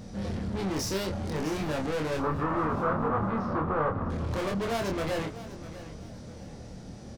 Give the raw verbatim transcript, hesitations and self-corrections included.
Quindi se Rina vuole alleggerire il suo fissa, può collaborare magari